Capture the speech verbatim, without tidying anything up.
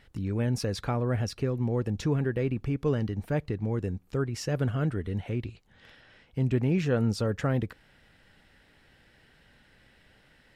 The U N says cholera has killed more than two hundred eighty people and infected more than thirty-seven hundred in Haiti. Indonesians are trying to